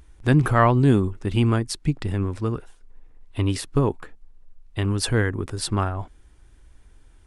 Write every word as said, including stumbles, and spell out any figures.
Then Carl knew that he might speak to him of Lilith, and he spoke, and was heard with a smile.